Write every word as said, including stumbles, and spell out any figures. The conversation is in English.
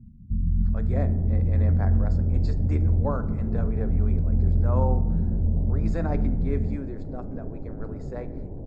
again, in, in Impact Wrestling. It just didn't work in W W E. Like, there's no reason I can give you. There's nothing that we can really say.